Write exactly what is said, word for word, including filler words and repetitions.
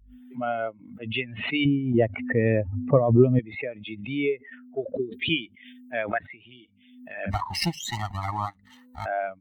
جنسی یک پرابلم بسیار جدی حقوقی و صحی بخصوص صحت روان